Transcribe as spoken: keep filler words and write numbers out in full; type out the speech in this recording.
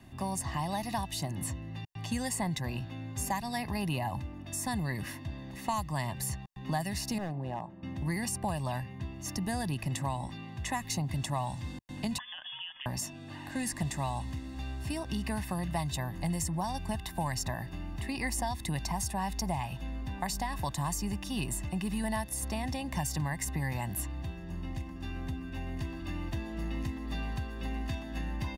Goals highlighted options, keyless entry, satellite radio, sunroof, fog lamps, leather steering wheel, rear spoiler, stability control, traction control, interiors, cruise control. Feel eager for adventure in this well-equipped Forester. Treat yourself to a test drive today. Our staff will toss you the keys and give you an outstanding customer experience.